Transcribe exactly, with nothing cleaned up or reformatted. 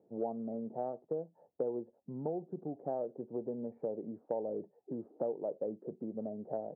one main character. There was multiple characters within this show that you followed who felt like they could be the main character.